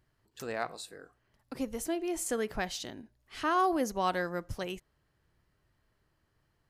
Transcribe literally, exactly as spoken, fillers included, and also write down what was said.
to the atmosphere. Okay, this might be a silly question. How is water replaced?